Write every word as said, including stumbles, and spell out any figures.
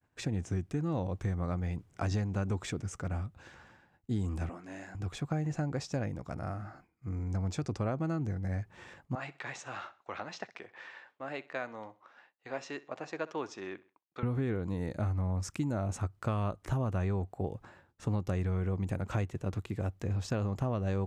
読書についてのテーマがメイン、アジェンダ読書ですからいいんだろうね。読書会に参加したらいいのかな。うん、でもちょっとトラウマなんだよね。毎回さ、これ話したっけ？毎回あの東私が当時プロフィールにあの好きな作家田和田陽子その他いろいろみたいな書いてた時があって、そしたらその田和田陽